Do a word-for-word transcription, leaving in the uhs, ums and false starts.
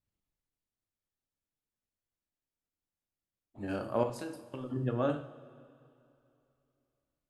Ja, aber was hältst du von Lamine Yamal?